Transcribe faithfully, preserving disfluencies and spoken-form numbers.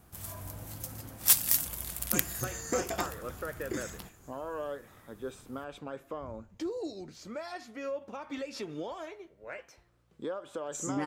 Let's track that message. Alright, I just smashed my phone. Dude, Smashville population one? What? Yep, so I smashed